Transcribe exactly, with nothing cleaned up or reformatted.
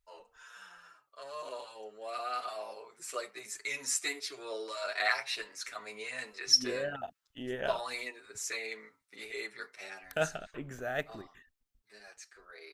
Oh, wow. It's like these instinctual uh, actions coming in, just uh, Yeah, yeah, falling into the same behavior patterns. exactly. Oh, that's great.